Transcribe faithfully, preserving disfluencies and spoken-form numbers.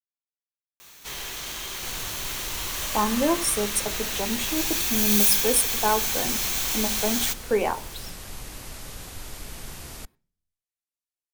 Bonneville sits at the juncture between the Swiss Valgrind and the French Prealps.